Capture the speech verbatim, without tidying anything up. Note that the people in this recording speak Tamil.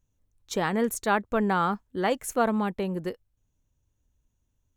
சேனல் ஸ்டார்ட் பண்ணா லைக்ஸ் வர மாட்டேங்குது.